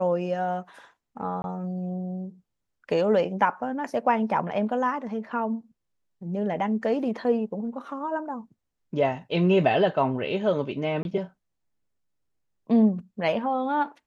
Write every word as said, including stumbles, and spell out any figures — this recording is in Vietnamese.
rồi uh, uh, kiểu luyện tập á, nó sẽ quan trọng là em có lái được hay không. Hình như là đăng ký đi thi cũng không có khó lắm đâu. Dạ, em nghe bảo là còn rẻ hơn ở Việt Nam chứ. Ừ, rẻ hơn á.